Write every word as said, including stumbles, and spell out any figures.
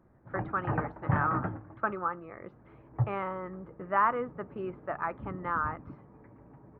for twenty years now, twenty-one years. And that is the piece that I cannot